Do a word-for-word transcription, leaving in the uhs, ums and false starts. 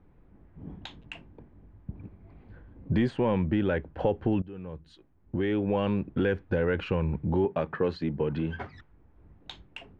This one be like purple donut, where one left direction go across the body.